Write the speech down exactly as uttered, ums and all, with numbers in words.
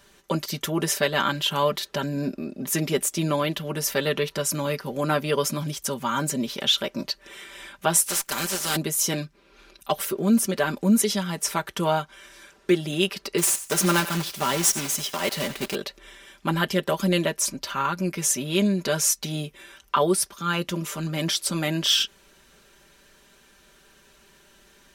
und die Todesfälle anschaut, dann sind jetzt die neuen Todesfälle durch das neue Coronavirus noch nicht so wahnsinnig erschreckend. Was das Ganze so ein bisschen auch für uns mit einem Unsicherheitsfaktor belegt, ist, dass man einfach nicht weiß, wie es sich weiterentwickelt. Man hat ja doch in den letzten Tagen gesehen, dass die Ausbreitung von Mensch zu Mensch